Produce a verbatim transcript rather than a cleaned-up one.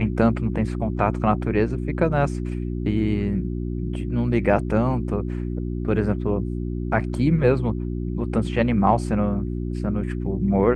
tanto, não tem esse contato com a natureza, fica nessa. E de não ligar tanto, por exemplo, aqui mesmo, o tanto de animal sendo, sendo tipo, morto.